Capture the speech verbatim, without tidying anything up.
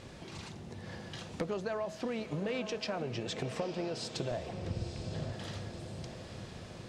Because there are three major challenges confronting us today.